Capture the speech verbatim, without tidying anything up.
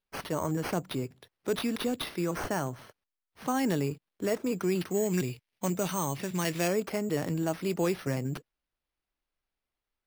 on the subject, but you'll judge for yourself. Finally, let me greet warmly, on behalf of my very tender and lovely boyfriend,